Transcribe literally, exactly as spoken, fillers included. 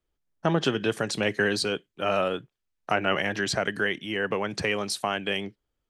How much of a difference maker is it? Uh, I know Andrews had a great year, but when Talen's finding